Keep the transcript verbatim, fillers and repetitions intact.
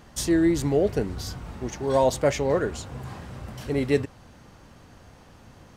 Series Moultons, which were all special orders. And he did